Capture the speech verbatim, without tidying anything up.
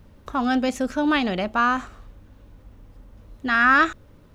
ขอเงินไปซื้อเครื่องใหม่หน่อยได้ปะนะ